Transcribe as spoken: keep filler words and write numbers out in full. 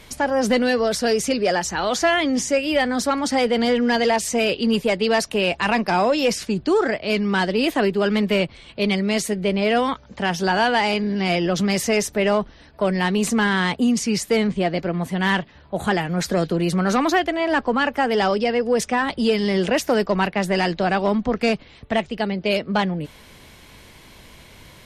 Buenas tardes de nuevo, soy Silvia Lasaosa. Enseguida nos vamos a detener en una de las eh, iniciativas que arranca hoy, es Fitur en Madrid, habitualmente en el mes de enero, trasladada en eh, los meses, pero con la misma insistencia de promocionar, ojalá, nuestro turismo. Nos vamos a detener en la comarca de La Hoya de Huesca y en el resto de comarcas del Alto Aragón, porque prácticamente van unidos.